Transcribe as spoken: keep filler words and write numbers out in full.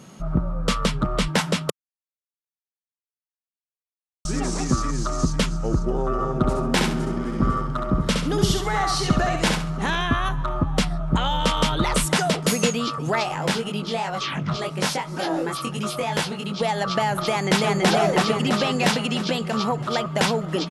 This is a world. New Sherelle shit, baby. Huh? Oh, let's go. Riggedy row, riggedy loud, like a shotgun. My stickity style is riggedy well, I bounce down and down and down. Riggedy bang, riggedy bang, I'm hope like the Hogan.